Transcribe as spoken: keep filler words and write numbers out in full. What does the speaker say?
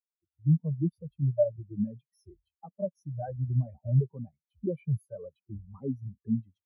junto à versatilidade do Magic City, a praticidade do My Honda Connect e a chancela de quem mais entende de